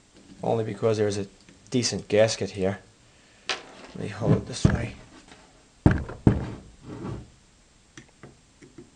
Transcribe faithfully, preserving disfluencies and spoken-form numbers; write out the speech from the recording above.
only because there's a decent gasket here. Let me hold it this way.